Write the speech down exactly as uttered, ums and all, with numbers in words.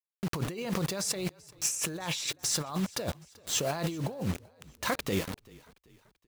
på d n punkt se slash svante så är det ju igång. Tack dig!